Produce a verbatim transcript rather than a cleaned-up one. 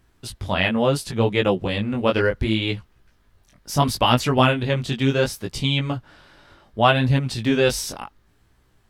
plan was to go get a win, whether it be some sponsor wanted him to do this, the team wanted him to do this.